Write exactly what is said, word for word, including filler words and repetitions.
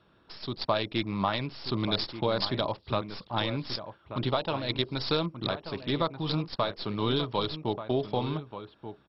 zu zwei gegen Mainz, zumindest vorerst wieder auf Platz eins. Und die weiteren Ergebnisse: Leipzig-Leverkusen zwei zu null, Wolfsburg-Bochum